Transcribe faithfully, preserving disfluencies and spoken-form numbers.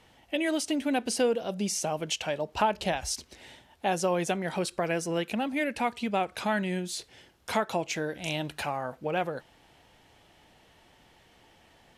and you're listening to an episode of the Salvage Title Podcast. As always, I'm your host, Brett Eslake, and I'm here to talk to you about car news, car culture, and car whatever.